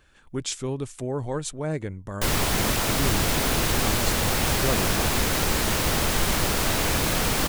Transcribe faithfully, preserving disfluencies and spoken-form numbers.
which filled a four-horse wagon barn.